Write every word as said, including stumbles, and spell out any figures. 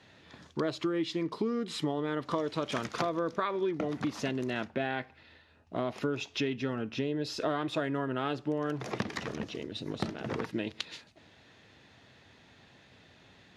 Restoration includes small amount of color touch on cover. Probably won't be sending that back. Uh, first, J. Jonah Jameson, or I'm sorry, Norman Osborn. Jonah Jameson, what's the matter with me?